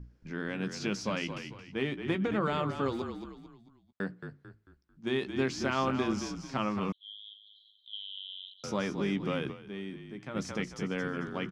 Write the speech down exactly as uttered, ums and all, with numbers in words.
and it's just like they they've been around for a little. They, their sound is kind of a slightly, but they they kind of stick to their like